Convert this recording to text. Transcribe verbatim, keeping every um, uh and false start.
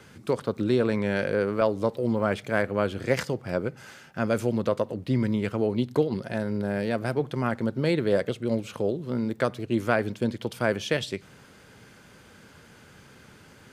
Toch dat leerlingen uh, wel dat onderwijs krijgen waar ze recht op hebben. En wij vonden dat dat op die manier gewoon niet kon. En uh, ja, we hebben ook te maken met medewerkers bij ons op school in de categorie vijfentwintig tot vijfenzestig.